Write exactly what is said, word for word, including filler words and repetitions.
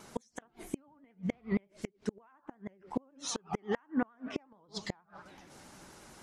dimostrazione venne effettuata nel corso dell'anno anche a Mosca.